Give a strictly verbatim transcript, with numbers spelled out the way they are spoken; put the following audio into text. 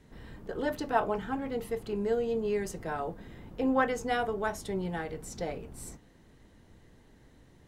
that lived about one hundred fifty million years ago in what is now the western United States.